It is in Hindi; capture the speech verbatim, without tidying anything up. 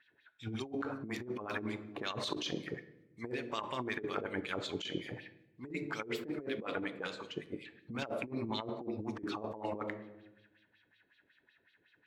लोग मेरे बारे में क्या सोचेंगे, मेरे पापा मेरे बारे में क्या सोचेंगे, मेरी गर्लफ्रेंड मेरे बारे में क्या सोचेगी, मैं अपनी माँ को मुंह दिखा पाऊंगा